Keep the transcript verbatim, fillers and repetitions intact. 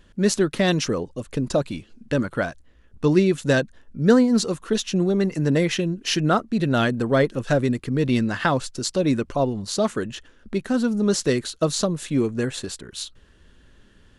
Mister Cantrill of Kentucky, Democrat, believed that millions of Christian women in the nation should not be denied the right of having a committee in the House to study the problem of suffrage because of the mistakes of some few of their sisters.